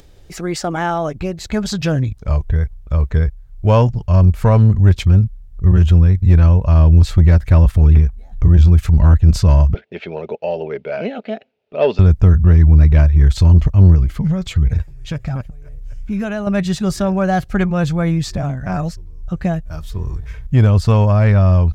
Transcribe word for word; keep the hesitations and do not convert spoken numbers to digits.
three somehow. Like, just give us a journey. Okay, okay. Well, I'm from Richmond originally, you know, uh, once we got to California, yeah. Originally from Arkansas. If you want to go all the way back. Yeah, okay. I was in the third grade when I got here, so I'm I'm really from Richmond. Check out. You go to elementary school somewhere, that's pretty much where you start. Absolutely. Okay. Absolutely. You know, so I, uh,